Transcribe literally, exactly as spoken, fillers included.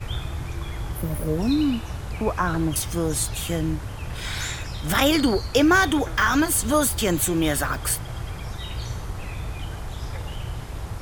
Warum, du armes Würstchen? Weil du immer du armes Würstchen zu mir sagst.